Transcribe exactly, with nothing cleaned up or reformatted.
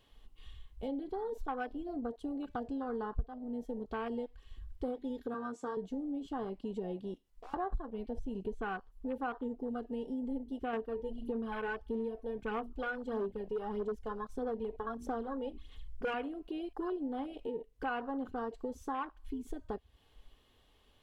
Indians ख़वातीन और बच्चों के कत्ल और लापता होने से मुताल्लिक तहकीक रवां साल जून में शाया की जाएगी। और अब खबरें तफसील के साथ। वफाकी हुकूमत ने ईंधन की कारकर्दगी के महरात के लिए अपना ड्राफ्ट प्लान जारी कर दिया है, जिसका मकसद अगले पाँच सालों में गाड़ियों के कुल नए कार्बन अखराज को साठ फीसद तक